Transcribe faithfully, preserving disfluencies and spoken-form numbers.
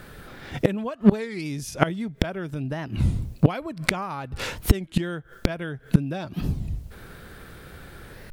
In what ways are you better than them? Why would God think you're better than them?